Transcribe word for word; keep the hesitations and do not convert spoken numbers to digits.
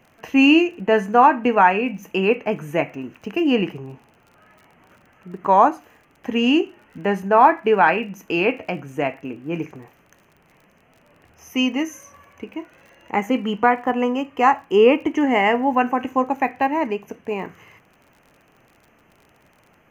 Three does not divides at exactly, ठीक है, ये लिखेंगे, because three does not divides at exactly, ये लिखना है। सी दिस, ठीक है, ऐसे बी पार्ट कर लेंगे। क्या एट जो है वो वन फोर्टी फोर का फैक्टर है, देख सकते हैं।